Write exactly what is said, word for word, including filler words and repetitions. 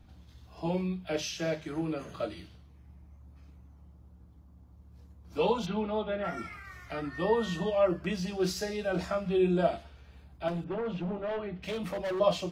هم الشاكرون القليل. Those who know the ni'mah, and those who are busy with saying Alhamdulillah, and those who know it came from Allah subhanahu